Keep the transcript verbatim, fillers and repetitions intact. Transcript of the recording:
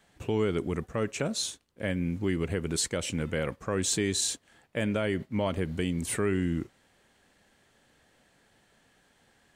employer that would approach us, and we would have a discussion about a process, and they might have been through